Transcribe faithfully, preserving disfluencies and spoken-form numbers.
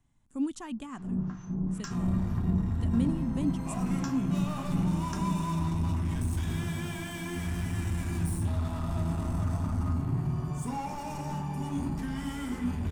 From which I gather, said the Lord, that many adventures have befallen you.